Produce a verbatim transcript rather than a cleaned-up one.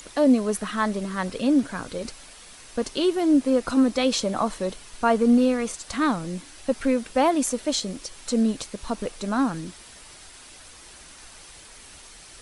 only was the Hand-in-Hand Inn crowded, but even the accommodation offered by the nearest town had proved barely sufficient to meet the public demand.